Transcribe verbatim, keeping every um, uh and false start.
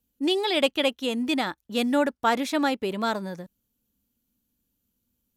നിങ്ങൾ ഇടയ്ക്കിടയ്ക്ക് എന്തിനാ എന്നോട് പരുഷമായി പെരുമാറുന്നത്?